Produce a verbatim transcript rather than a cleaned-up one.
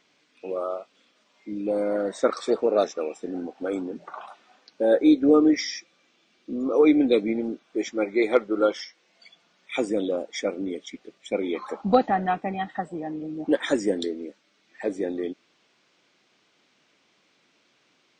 وسرق شيخ الراشدة وسلم مطمئنا اي دوامش اوي من دابين باش مرجي هردولاش حزن لشرنية شيتب شرية بوتانا كان يعني حزين لينيا لا حزين لينيا حزين لينيا